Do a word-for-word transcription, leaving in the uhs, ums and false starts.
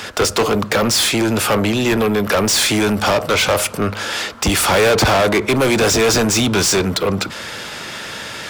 dass doch in ganz vielen Familien und in ganz vielen Partnerschaften die Feiertage immer wieder sehr sensibel sind und